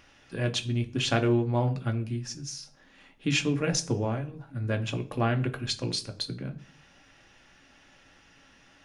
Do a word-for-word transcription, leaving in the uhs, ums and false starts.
The edge beneath the shadow of Mount Angises. He shall rest a while, and then shall climb the crystal steps again.